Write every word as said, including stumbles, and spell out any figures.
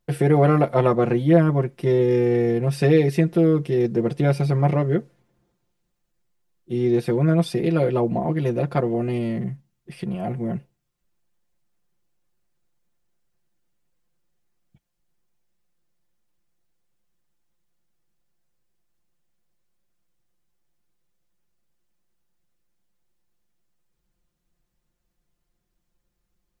Prefiero igual a la, a la parrilla porque, no sé, siento que de partida se hacen más rápido. Y de segunda, no sé, la- el ahumado que le da el carbón es, es genial, weón.